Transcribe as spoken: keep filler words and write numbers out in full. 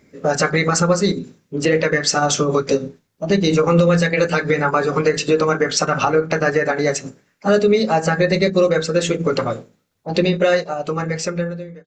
বা চাকরির পাশাপাশি নিজের একটা ব্যবসা শুরু করতে। তাতে কি যখন তোমার চাকরিটা থাকবে না বা যখন দেখছি যে তোমার ব্যবসাটা ভালো একটা দাঁড়িয়ে দাঁড়িয়ে আছে, তাহলে তুমি আহ, চাকরি থেকে পুরো ব্যবসাতে সুইচ করতে পারো। আর তুমি প্রায় আহ, তোমার ম্যাক্সিমাম টাইমে তুমি